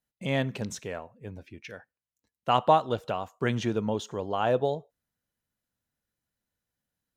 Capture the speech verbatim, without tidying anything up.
and can scale in the future. Thoughtbot Liftoff brings you the most reliable